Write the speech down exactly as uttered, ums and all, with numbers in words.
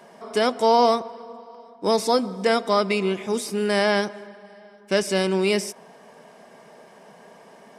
واتقى وصدق بالحسنى فسنيسره